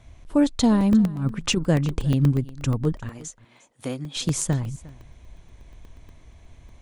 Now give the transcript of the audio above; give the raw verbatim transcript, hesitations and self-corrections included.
For a time, Margaret regarded him with troubled eyes. Then she sighed.